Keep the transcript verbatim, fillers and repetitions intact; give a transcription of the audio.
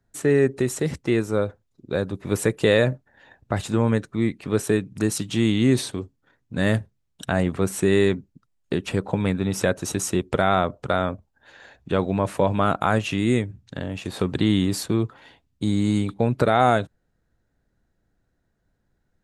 você ter certeza, é, do que você quer, a partir do momento que, que você decidir isso, né? Aí você, eu te recomendo iniciar T C C para para de alguma forma agir, né, agir sobre isso e encontrar